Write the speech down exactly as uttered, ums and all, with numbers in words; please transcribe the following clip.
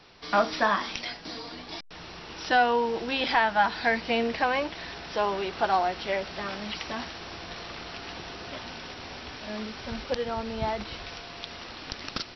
outside. So we have a hurricane coming, so we put all our chairs down and stuff. And I'm just going to put it on the edge.